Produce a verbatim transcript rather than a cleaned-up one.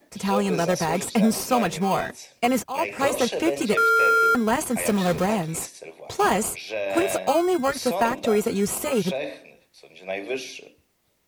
Italian leather bags, and so much more. And is all priced at fifty to less than similar brands. Plus, Quince only works with factories that use safe.